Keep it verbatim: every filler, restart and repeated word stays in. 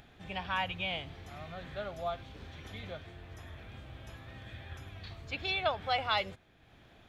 He's gonna hide again. I don't know, you better watch Chiquita. Chiquita don't play hide and